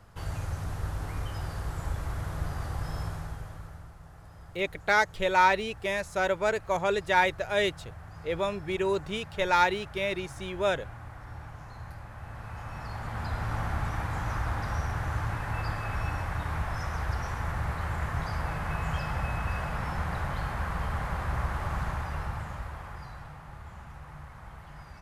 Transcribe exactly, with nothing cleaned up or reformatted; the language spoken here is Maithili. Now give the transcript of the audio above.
एकटा खेलाड़ीकेँ सर्वर कहल जाइत अछि एवं विरोधी खेलाड़ीकेँ रिसीवर।